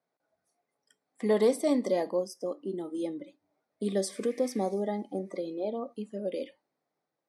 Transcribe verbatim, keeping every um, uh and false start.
Florece entre agosto y noviembre, y los frutos maduran entre enero y febrero.